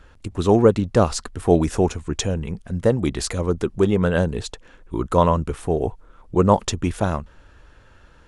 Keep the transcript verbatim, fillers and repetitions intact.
It was already dusk before we thought of returning, and then we discovered that William and Ernest, who had gone on before, were not to be found.